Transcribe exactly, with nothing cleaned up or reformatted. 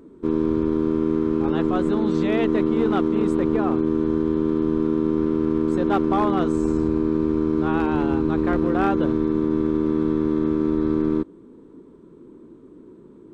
Pra nós fazer uns jet aqui na pista aqui, ó. Você dá pau nas na, na carburada.